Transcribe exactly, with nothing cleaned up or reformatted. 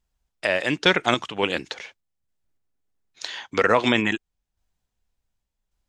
آه انتر، انا كنت بقول انتر. بالرغم ان ال-